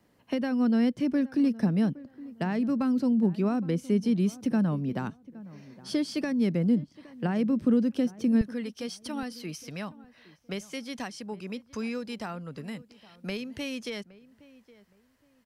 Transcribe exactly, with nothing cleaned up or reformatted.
해당 언어에 탭을 클릭하면 라이브 방송 보기와 메시지 리스트가 나옵니다. 실시간 예배는 라이브 브로드캐스팅을 클릭해 시청할 수 있으며 메시지 다시 보기 및 브이오디 다운로드는 메인 페이지에